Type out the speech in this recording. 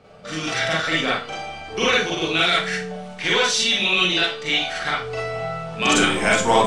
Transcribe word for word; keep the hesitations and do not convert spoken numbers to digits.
軍戦いがどれほど長く険しいものになっていくかまだ